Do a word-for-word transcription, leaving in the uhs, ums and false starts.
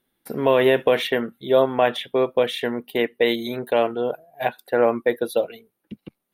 مایل باشیم یا مجبور باشیم که به این قانون احترام بگذاریم